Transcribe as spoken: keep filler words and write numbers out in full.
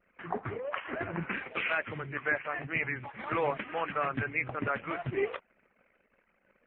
Så här kommer till bästa Smidis blå måndagen den nittonde augusti.